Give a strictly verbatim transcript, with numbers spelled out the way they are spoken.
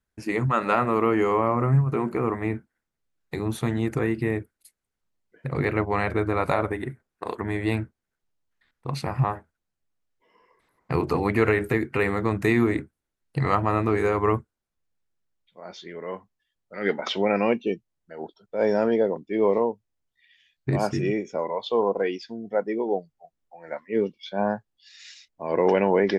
Me sigues mandando, bro. Yo ahora mismo tengo que dormir. Tengo un sueñito ahí que tengo que reponer desde la tarde, que no dormí bien. Entonces, ajá. Me gustó mucho reírte, reírme contigo y que me vas mandando videos, bro. Así, bro. Bueno, que pasó buena noche. Me gusta esta dinámica contigo, bro. Sí, Ah, sí. sí, sabroso. Reíse un ratico con, con, con el amigo. O sea, ahora, bueno, güey, que